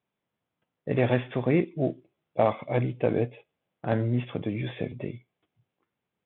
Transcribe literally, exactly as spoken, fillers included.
Elle est restaurée au par Ali Thabet, un ministre de Youssef Dey.